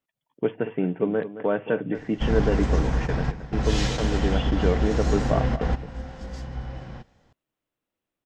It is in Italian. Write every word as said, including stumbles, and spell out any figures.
Questa sindrome può essere difficile da riconoscere, incominciando diversi giorni dopo il parto.